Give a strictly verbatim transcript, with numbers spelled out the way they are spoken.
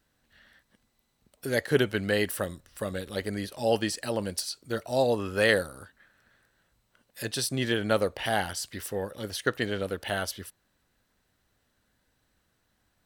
that could have been made from from it, like in these all these elements, they're all there. It just needed another pass before, like the script needed another pass before.